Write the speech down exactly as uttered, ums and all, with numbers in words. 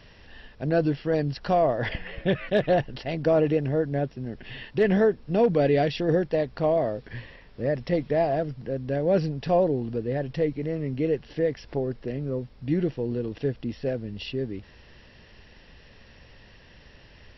another friend's car. Thank God it didn't hurt nothing. Didn't hurt nobody. I sure hurt that car. They had to take that. That wasn't totaled, but they had to take it in and get it fixed, poor thing. A beautiful little fifty-seven Chevy.